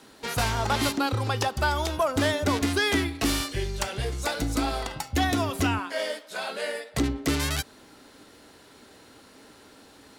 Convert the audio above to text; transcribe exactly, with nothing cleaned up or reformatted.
Esa bachata, rumba, ya está un bolero. Sí, échale salsa. ¿Qué goza? Échale.